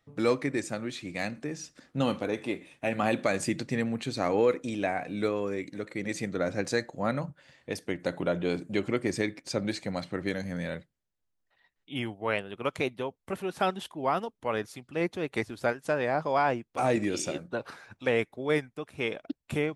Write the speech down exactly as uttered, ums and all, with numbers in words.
bloques de sándwich gigantes. No, me parece que además el pancito tiene mucho sabor y la, lo, de, lo que viene siendo la salsa de cubano, espectacular. Yo, yo creo que es el sándwich que más prefiero en general. Y bueno, yo creo que yo prefiero el sándwich cubano por el simple hecho de que su salsa de ajo, ay, Ay, Dios santo. papito, le cuento que qué